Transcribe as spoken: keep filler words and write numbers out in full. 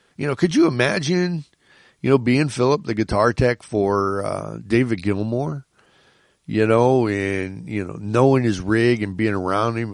You know, could you imagine, you know, being Philip, the guitar tech for uh, David Gilmour, you know, and, you know, knowing his rig and being around him?